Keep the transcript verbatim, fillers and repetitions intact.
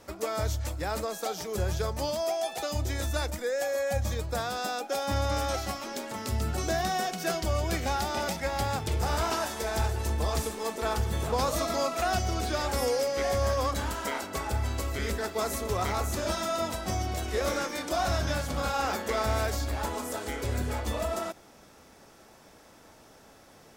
E as nossas juras de amor tão desacreditadas. Mete a mão e rasga, rasga nosso contrato, nosso contrato de amor. Fica com a sua razão, que eu levo embora minhas mágoas.